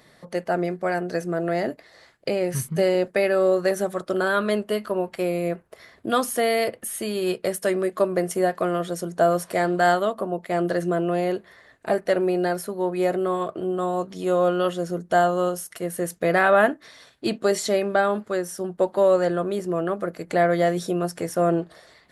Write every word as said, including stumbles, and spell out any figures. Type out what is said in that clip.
voté también por Andrés Manuel, Ujú. este, pero desafortunadamente como que no sé si estoy muy convencida con los resultados que han dado, como que Andrés Manuel al terminar su gobierno no dio los resultados que se esperaban y pues Sheinbaum pues un poco de lo mismo, ¿no? Porque claro, ya dijimos que son